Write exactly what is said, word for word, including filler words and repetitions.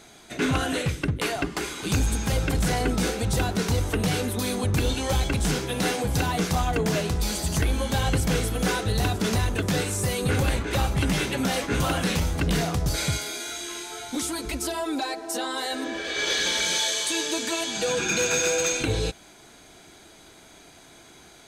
Money, yeah. We used to play pretend, give each other different names. We would build a rocket ship and then we'd fly far away. Used to dream of outer space, but now they're laughing at the face, singing, wake up, you need to make money, yeah. Wish we could turn back time to the good old days.